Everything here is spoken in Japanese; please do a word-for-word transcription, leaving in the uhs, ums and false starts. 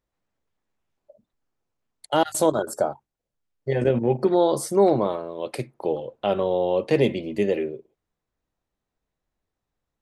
ああ、そうなんですか。いや、でも僕もスノーマンは結構、あの、テレビに出てる